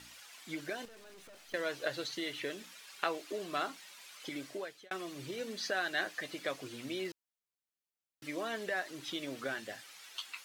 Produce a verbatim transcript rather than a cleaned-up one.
Uganda Manufacturers Association au umma kilikuwa chama muhimu sana katika kuhimiza viwanda nchini Uganda.